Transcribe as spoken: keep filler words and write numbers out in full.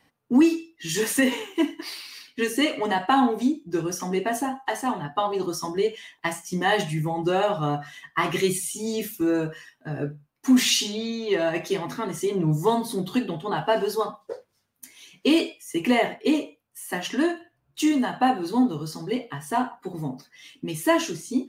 Oui, je sais. Je sais, on n'a pas envie de ressembler pas ça, à ça. On n'a pas envie de ressembler à cette image du vendeur euh, agressif, euh, euh, pushy, euh, qui est en train d'essayer de nous vendre son truc dont on n'a pas besoin. Et c'est clair. Et sache-le, tu n'as pas besoin de ressembler à ça pour vendre. Mais sache aussi